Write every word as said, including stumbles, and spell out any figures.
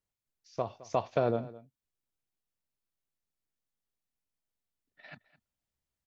صح صح فعلا.